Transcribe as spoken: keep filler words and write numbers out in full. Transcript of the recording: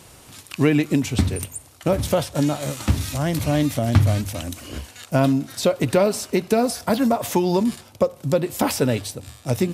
really interested. No, it's fast. Uh, no, uh, fine, fine, fine, fine, fine. Um, so it does, it does, I don't know about fool them, but, but it fascinates them. I think